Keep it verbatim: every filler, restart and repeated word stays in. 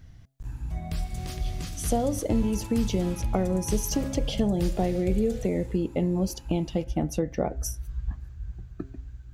Cells in these regions are resistant to killing by radiotherapy and most anti-cancer drugs.